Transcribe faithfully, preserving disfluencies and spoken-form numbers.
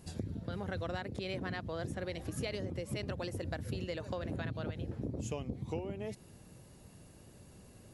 ¿Podemos recordar quiénes van a poder ser beneficiarios de este centro? ¿Cuál es el perfil de los jóvenes que van a poder venir? Son jóvenes